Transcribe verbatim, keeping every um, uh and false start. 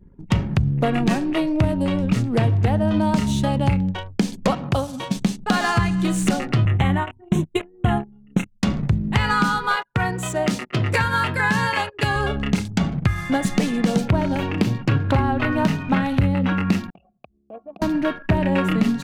But I'm wondering whether I'd better not shut up. Whoa, but I like you so, and I think you know. And all my friends say, come on, girl, and go. Must be the weather clouding up my head. There's a hundred better things.